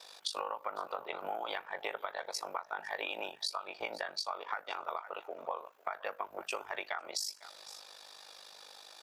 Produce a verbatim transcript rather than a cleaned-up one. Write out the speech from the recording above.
seluruh penuntut ilmu yang hadir pada kesempatan hari ini, sholihin dan sholihat yang telah berkumpul pada penghujung hari Kamis.